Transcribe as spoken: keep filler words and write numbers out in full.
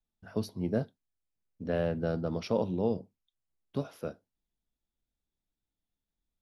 حسني ده ده ده ده ما شاء الله، تحفة.